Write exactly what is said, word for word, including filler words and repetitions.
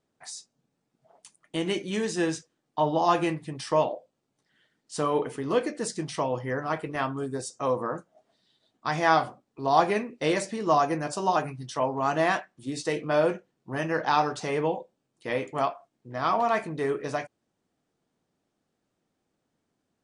and it uses a login control. So if we look at this control here, and I can now move this over, I have login, A S P login, that's a login control, run at, view state mode, render outer table. Okay, well, now what I can do is I